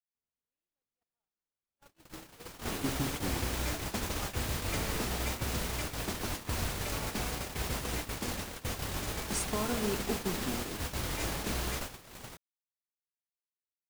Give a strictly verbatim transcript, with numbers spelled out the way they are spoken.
Sporovi u kulturi.